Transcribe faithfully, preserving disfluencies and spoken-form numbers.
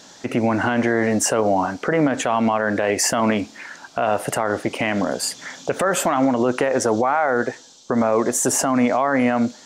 fifty-one hundred, and so on. Pretty much all modern day Sony uh, photography cameras. The first one I want to look at is a wired remote. It's the Sony R M